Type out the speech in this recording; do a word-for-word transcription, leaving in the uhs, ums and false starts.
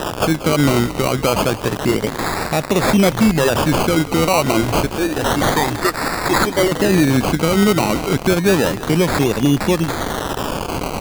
senza addosso al perché. Approssimativo l'assistente Romans e l'assistente che si dalla cadenza da un modo e per due volte lo fermi fuori